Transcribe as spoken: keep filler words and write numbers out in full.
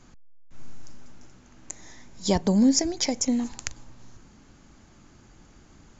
я думаю замечательно